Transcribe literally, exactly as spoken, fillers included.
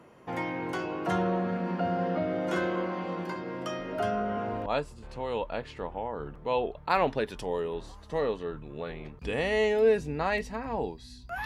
Why is the tutorial extra hard? Well, I don't play tutorials. Tutorials are lame. Dang, look at this nice house.